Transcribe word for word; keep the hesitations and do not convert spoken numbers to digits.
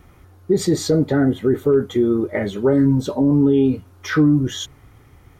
This is sometimes referred to as Wren's only true source.